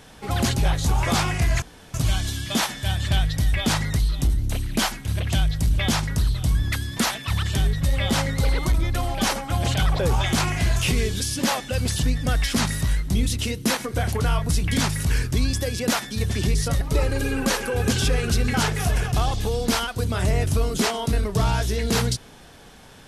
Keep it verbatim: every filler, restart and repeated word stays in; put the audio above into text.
Catch the vibe. Kid, listen up, let me speak my truth. Music hit different back when I was a youth. These days you're lucky if you hear something then a new record will change your life. Up all night with my headphones on, memorizing lyrics.